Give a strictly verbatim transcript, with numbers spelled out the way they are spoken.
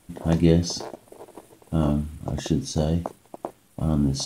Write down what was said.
I guess um, I should say, on this